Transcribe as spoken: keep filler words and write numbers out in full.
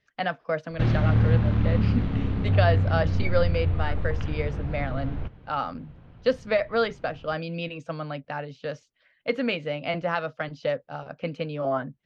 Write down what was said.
And of course, I'm gonna shout out to Rhythm because, uh, she really made my first two years of Maryland, um, just ve really special. I mean, meeting someone like that is just it's amazing, and to have a friendship, uh, continue on.